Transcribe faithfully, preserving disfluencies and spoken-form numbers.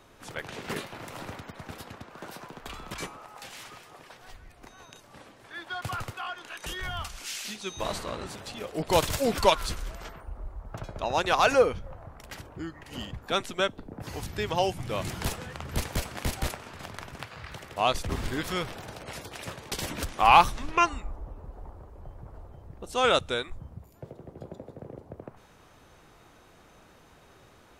wegzugehen. Diese Bastarde sind hier! Diese Bastarde sind hier. Oh Gott, oh Gott! Da waren ja alle! Irgendwie. Ganze Map auf dem Haufen da. Was? Nur Hilfe? Ach Mann! Was soll das denn?